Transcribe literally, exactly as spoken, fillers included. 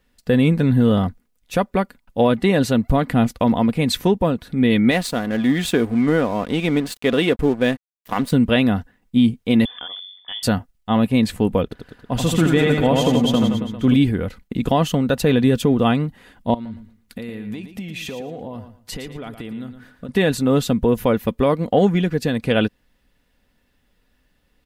Den ene, den hedder Chop Block, og det er altså en podcast om amerikansk fodbold med masser af analyse, humør og ikke mindst gætterier på, hvad fremtiden bringer i N F L, altså amerikansk fodbold. Og så slutter vi af med Gråzonen, som du lige hørte. I Gråzonen, der taler de her to drenge om øh, vigtige, sjove og tabulagte emner. Og det er altså noget, som både folk fra bloggen og Vildekvartererne kan relatere.